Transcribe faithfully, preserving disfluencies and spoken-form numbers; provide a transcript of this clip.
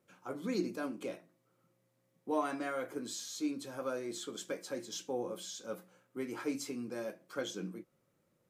I really don't get why Americans seem to have a sort of spectator sport of, of really hating their president.